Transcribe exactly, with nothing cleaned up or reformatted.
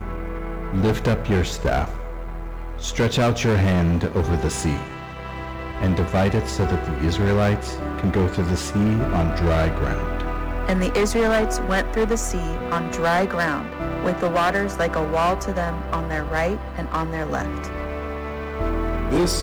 Lift up your staff, stretch out your hand over the sea, and divide it so that the Israelites can go through the sea on dry ground. And the Israelites went through the sea on dry ground, with the waters like a wall to them on their right and on their left. This